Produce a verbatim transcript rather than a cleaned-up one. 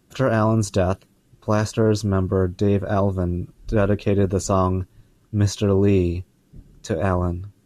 After Allen's death, Blasters member Dave Alvin dedicated the song "Mister Lee" to Allen.